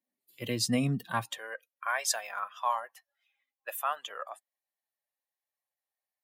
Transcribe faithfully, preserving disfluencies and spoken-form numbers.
It is named after Isaiah Hart, the founder of